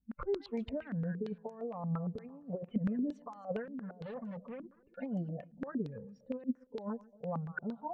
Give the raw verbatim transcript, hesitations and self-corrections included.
The prince returned before long, bringing with him his father and mother and a great train of courtiers to escort Blanca home.